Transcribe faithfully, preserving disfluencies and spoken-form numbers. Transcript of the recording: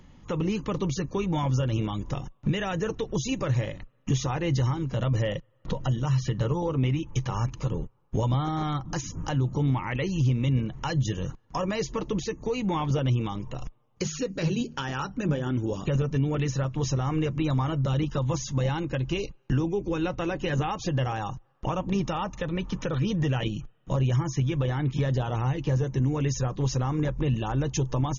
तबलीग पर तुमसे कोई मुआवजा नहीं मांगता। मेरा अजर तो उसी पर है जो सारे जहान का रब है। तो अल्लाह से डरो और मेरी इताअत करो। वमा अस्अलुकुम अलैहि मिन अज्र, और मैं इस पर तुमसे कोई मुआवजा नहीं मांगता। इससे पहली आयात में बयान हुआ कि हज़रत नूह अलैहिस्सलाम ने अपनी अमानतदारी का वस्फ बयान करके लोगों को अल्लाह ताला के अजाब से डराया और अपनी इताअत करने की तरगीब दिलाई। और यहाँ से ये बयान किया जा रहा है कि हज़रत नूह अलैहिस्सलाम ने अपने लालच और तमा